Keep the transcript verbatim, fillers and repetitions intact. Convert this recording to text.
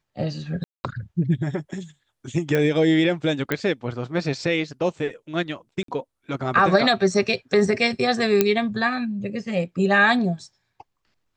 Eso es verdad. Yo digo vivir en plan, yo qué sé, pues dos meses, seis, doce, un año, cinco, lo que me Ah, apetezca. bueno, pensé que, pensé que decías de vivir en plan, yo qué sé, pila años.